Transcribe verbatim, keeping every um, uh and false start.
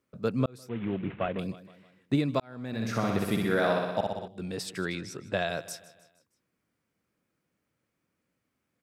but mostly you will be fighting the environment and trying to figure out all of the mysteries that